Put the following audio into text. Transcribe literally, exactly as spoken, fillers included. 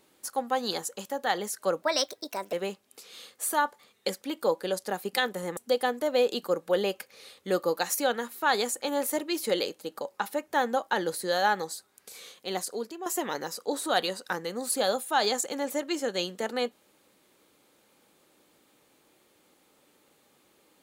compañías estatales Corpoelec y CanTV. S A P explicó que los traficantes de CanTV y Corpoelec, lo que ocasiona fallas en el servicio eléctrico, afectando a los ciudadanos. En las últimas semanas, usuarios han denunciado fallas en el servicio de Internet